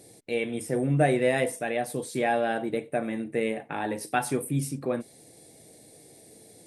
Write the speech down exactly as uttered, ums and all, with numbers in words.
Eh, mi segunda idea estaría asociada directamente al espacio físico.